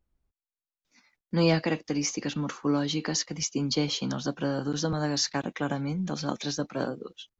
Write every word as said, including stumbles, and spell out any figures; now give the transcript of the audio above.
No hi ha característiques morfològiques que distingeixin els depredadors de Madagascar clarament dels altres depredadors.